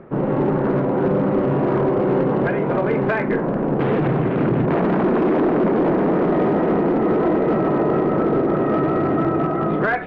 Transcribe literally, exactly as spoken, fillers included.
Heading to the lead tanker. Scratch